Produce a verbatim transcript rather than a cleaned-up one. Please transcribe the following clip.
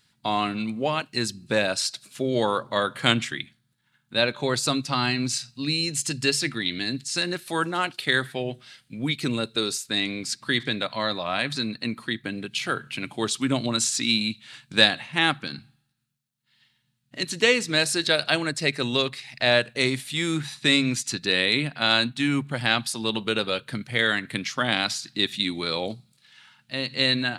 on what is best for our country. That, of course, sometimes leads to disagreements, and if we're not careful, we can let those things creep into our lives and, and creep into church. And, of course, we don't want to see that happen. In today's message, I, I want to take a look at a few things today, uh, do perhaps a little bit of a compare and contrast, if you will. And, and